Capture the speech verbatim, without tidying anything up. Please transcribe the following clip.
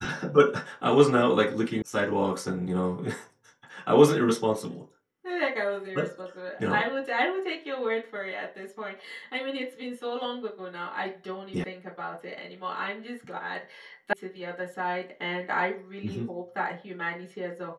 But I wasn't out like licking sidewalks and you know, I wasn't irresponsible. I feel like I was But irresponsible. you I know, would I would take your word for it at this point. I mean, it's been so long ago now. I don't even yeah. think about it anymore. I'm just glad that to the other side, and I really hmm hope that humanity as a